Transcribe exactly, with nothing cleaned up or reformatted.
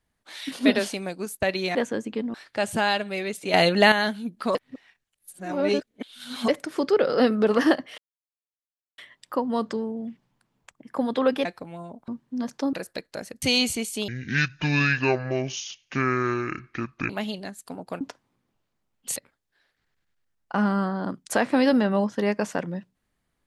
pero sí me gustaría Ya sabes, así que no. casarme vestida de blanco. Está Ahora muy- es tu futuro, en verdad. Como tú, como tú lo quieres, como no es tonto. respecto a eso. Sí, sí, sí. Y, y tú digamos que, que te Imaginas como con... sí. Ah, sabes que a mí también me gustaría casarme.